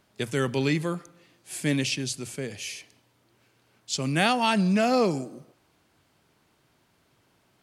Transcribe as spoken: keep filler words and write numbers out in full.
if they're a believer, finishes the fish. So now I know